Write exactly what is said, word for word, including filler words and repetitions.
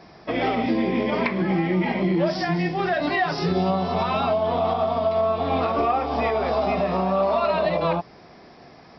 我想你不能这样。